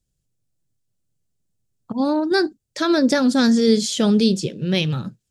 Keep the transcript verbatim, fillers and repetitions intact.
哦，那他们这样算是兄弟姐妹吗？